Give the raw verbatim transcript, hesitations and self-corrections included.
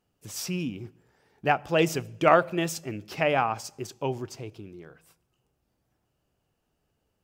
The sea, that place of darkness and chaos, is overtaking the earth.